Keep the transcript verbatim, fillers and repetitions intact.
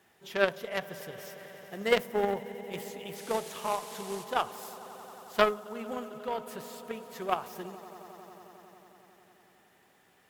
church at Ephesus, and therefore it's, it's God's heart towards us. So we want God to speak to us, and